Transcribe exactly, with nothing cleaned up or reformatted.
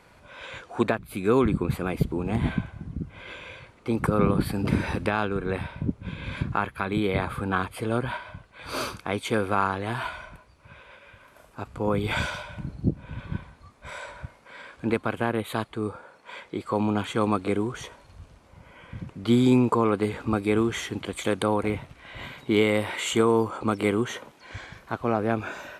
Hudat Țigăului, cum se mai spune, dincolo sunt dealurile Arcaliei a Fânaților, aici e valea, apoi în depărtare satul e comuna Șeu Măgheruș, dincolo de Măgheruș, între cele două ore, e Șeu Măgheruș, acolo aveam